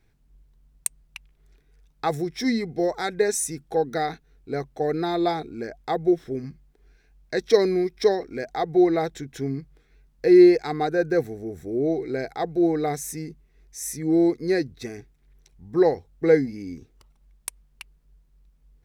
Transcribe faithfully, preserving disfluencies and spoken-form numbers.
Avutu yibɔ aɖe si kɔga le kɔ na la le abo ƒom. Etsɔ nu tsɔ le abo la tutum eye amadede vovovowo le abo la si siwo nye dze, blɔ kple ʋi.